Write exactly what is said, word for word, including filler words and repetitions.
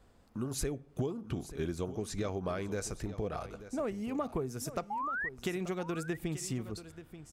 Não sei o quanto eles vão conseguir arrumar ainda essa temporada. Não, e uma coisa, você tá querendo jogadores defensivos.